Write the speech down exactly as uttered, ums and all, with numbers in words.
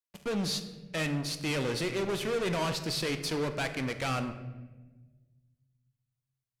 Dolphins and Steelers, it, it was really nice to see Tua back in the gun